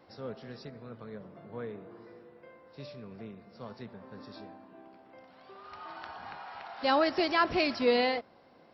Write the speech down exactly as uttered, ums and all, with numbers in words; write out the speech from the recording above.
所有支持谢霆锋的朋友，我会继续努力做好这本分，谢谢。两位最佳配角。